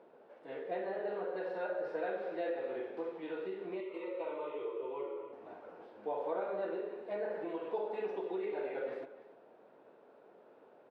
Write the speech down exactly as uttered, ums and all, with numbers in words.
Ένα ένταλμα τέσσερα κόμμα πέντε χιλιάρικα περιφερειακός πληρωθεί μια κυρία Καραμαλιό, το Βόλιο, που αφορά μια, ένα δημοτικό κτίριο στο Πουρί, δηλαδή κάποια στιγμή.